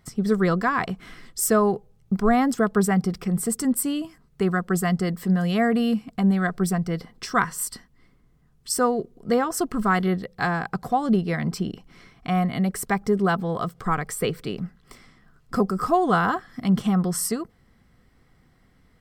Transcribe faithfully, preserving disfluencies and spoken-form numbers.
He was a real guy. So brands represented consistency, they represented familiarity, and they represented trust. So they also provided a, a quality guarantee and an expected level of product safety. Coca-Cola and Campbell's Soup,